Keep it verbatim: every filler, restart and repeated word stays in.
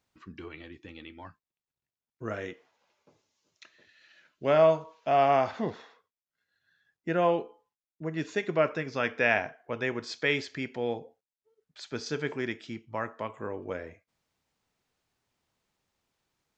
from doing anything anymore. Right. Well, uh, whew. you know, when you think about things like that, when they would space people specifically to keep Mark Bunker away,